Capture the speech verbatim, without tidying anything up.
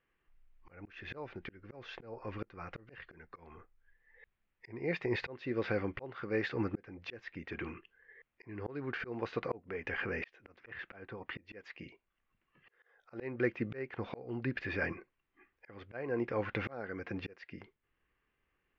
Maar dan moest je zelf natuurlijk wel snel over het water weg kunnen komen. In eerste instantie was hij van plan geweest om het met een jetski te doen. In een Hollywoodfilm was dat ook beter geweest, dat wegspuiten op je jetski. Alleen bleek die beek nogal ondiep te zijn. Er was bijna niet over te varen met een jetski.